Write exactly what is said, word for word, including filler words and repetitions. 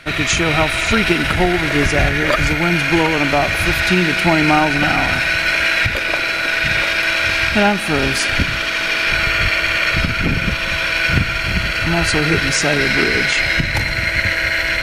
I could show how freaking cold it is out here because the wind's blowing about fifteen to twenty miles an hour. And I'm froze. I'm also hitting the side of the bridge.